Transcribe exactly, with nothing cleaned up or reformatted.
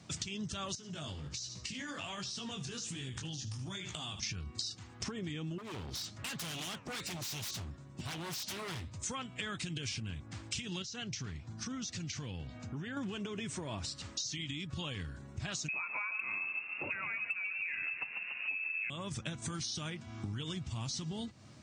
fifteen thousand dollars. Here are some of this vehicle's great options. Premium wheels, anti-lock braking system, power steering, front air conditioning, keyless entry, cruise control, rear window defrost, C D player, passenger. Love at first sight, really possible?